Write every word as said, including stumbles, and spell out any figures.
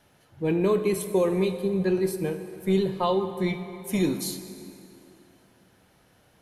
One note is for making the listener feel how tweet feels.